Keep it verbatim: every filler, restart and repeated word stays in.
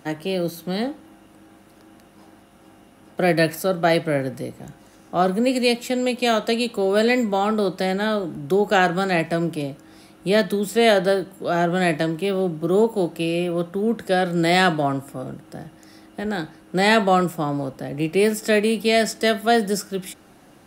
ताकि उसमें प्रोडक्ट्स और बाई प्रोडक्ट देगा। ऑर्गेनिक रिएक्शन में क्या होता है कि कोवेलेंट बॉन्ड होते हैं ना दो कार्बन एटम के या दूसरे अदर कार्बन एटम के, वो ब्रोक होके वो टूट कर नया बॉन्ड फॉर्म होता है है ना, नया बॉन्ड फॉर्म होता है। डिटेल स्टडी क्या है, स्टेप वाइज डिस्क्रिप्शन